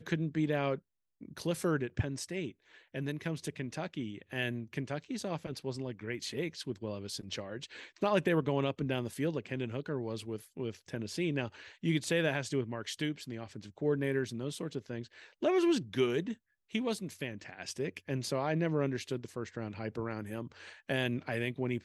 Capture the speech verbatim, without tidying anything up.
couldn't beat out Clifford at Penn State, and then comes to Kentucky, and Kentucky's offense wasn't like great shakes with Will Levis in charge. It's not like they were going up and down the field like Hendon Hooker was with with Tennessee. Now, you could say that has to do with Mark Stoops and the offensive coordinators and those sorts of things. Levis was good. He wasn't fantastic. And so I never understood the first round hype around him. And I think when he